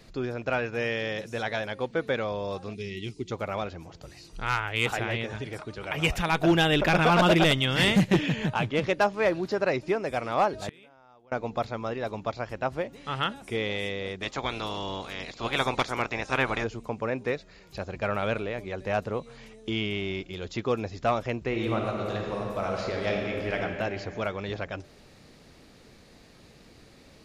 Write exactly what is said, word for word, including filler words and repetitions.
estudios centrales de, de la cadena COPE, pero donde yo escucho carnavales en Móstoles. Ah, ahí está. Ahí, hay que decir que escucho carnaval. Ahí está la cuna del carnaval madrileño, ¿eh? Aquí en Getafe hay mucha tradición de carnaval. ¿Sí? Hay una buena comparsa en Madrid, la comparsa Getafe. Ajá. Que de hecho cuando eh, estuvo aquí la comparsa Martínez Ares, varios de sus componentes se acercaron a verle aquí al teatro y, y los chicos necesitaban gente y iban dando teléfonos para ver si había alguien que quisiera cantar y se fuera con ellos a cantar.